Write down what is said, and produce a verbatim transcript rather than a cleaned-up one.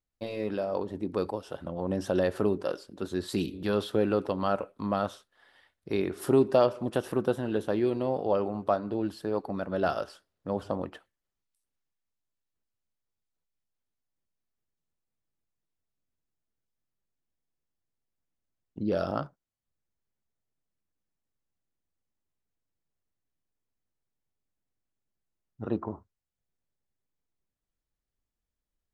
canela o ese tipo de cosas, ¿no? Una ensalada de frutas. Entonces, sí, yo suelo tomar más eh, frutas, muchas frutas en el desayuno o algún pan dulce o con mermeladas. Me gusta mucho. Ya, rico.